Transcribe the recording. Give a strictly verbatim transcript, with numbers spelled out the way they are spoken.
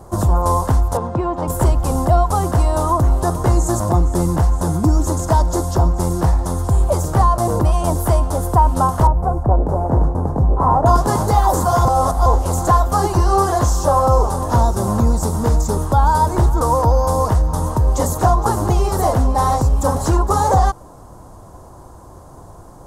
The music's taking over you. The bass is pumping, the music's got you jumping. It's driving me insane, can't stop my heart from thumping. Out on the dance floor, it's time for you to show how the music makes your body flow. Just come with me tonight, don't you put up.